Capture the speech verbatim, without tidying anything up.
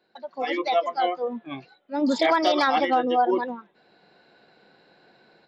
आता खरंच त्याचं करतो. मग दुसरं कोण येईल आमच्या ग्राउंडवर म्हणून